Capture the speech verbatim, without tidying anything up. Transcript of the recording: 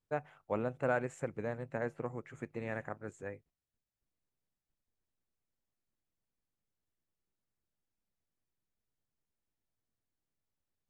ده، ولا انت لا لسه البدايه ان انت عايز تروح وتشوف الدنيا هناك عامله ازاي؟